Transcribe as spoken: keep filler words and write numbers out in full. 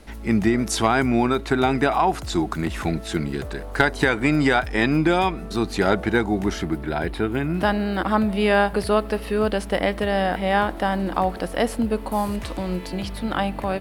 in dem zwei Monate lang der Aufzug nicht funktionierte. Katjarinja Ender, sozialpädagogische Begleiterin. Dann haben wir gesorgt dafür, dass der ältere Herr dann auch das Essen bekommt und nicht zum Einkäufen.